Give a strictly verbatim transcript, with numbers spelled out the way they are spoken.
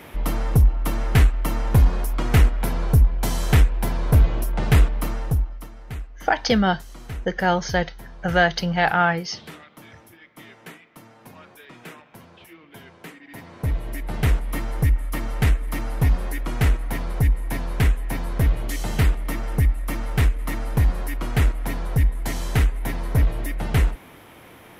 "Fatima," the girl said, averting her eyes.